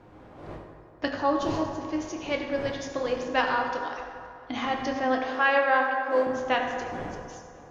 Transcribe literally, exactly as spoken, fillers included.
The culture had sophisticated religious beliefs about afterlife and had developed hierarchical status differences.